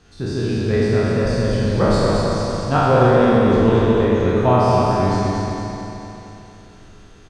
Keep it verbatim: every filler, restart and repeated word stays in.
decision based on a destination restaurant, not whether anyone was willing to pay for the cost of producing